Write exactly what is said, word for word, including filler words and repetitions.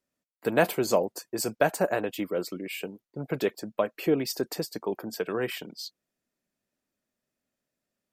The net result is a better energy resolution than predicted by purely statistical considerations.